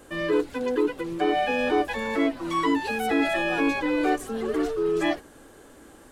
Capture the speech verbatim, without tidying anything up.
Idź sobie zobaczyć.